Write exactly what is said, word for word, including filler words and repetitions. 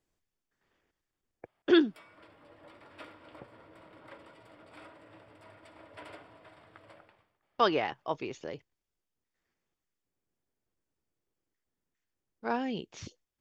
Oh yeah, obviously. Right.